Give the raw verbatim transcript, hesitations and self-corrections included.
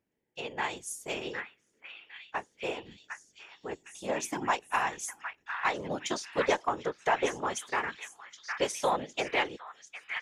And I say again, with tears in my eyes, hay muchos cuya conducta demuestran que son en realidad